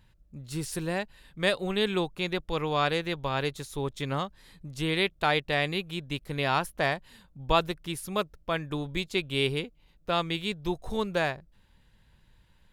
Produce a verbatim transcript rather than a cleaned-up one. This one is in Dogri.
जिसलै में उ'नें लोकें दे परोआरें दे बारे च सोचनां जेह्ड़े टाइटैनिक गी दिक्खने आस्तै बदकिस्मत पनडुब्बी च गे हे तां मिगी दुख होंदा ऐ।